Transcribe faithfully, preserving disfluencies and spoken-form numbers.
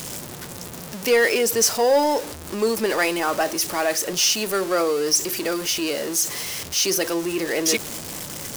there is this whole movement right now about these products, and Shiva Rose, if you know who she is, she's like a leader in the... She-